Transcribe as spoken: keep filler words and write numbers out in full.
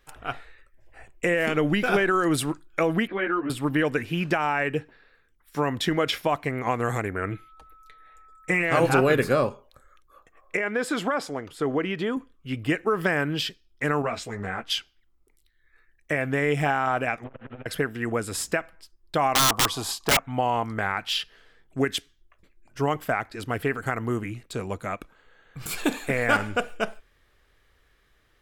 And a week later, it was a week later it was revealed that he died from too much fucking on their honeymoon. And that was the way to go. And this is wrestling. So what do you do? You get revenge in a wrestling match. And they had, at the next pay-per-view, was a stepdaughter versus stepmom match, which, drunk fact, is my favorite kind of movie to look up. And